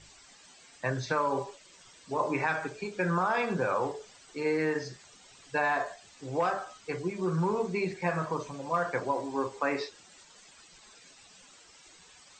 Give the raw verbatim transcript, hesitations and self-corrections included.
And so what we have to keep in mind, though, is that what if we remove these chemicals from the market, what will replace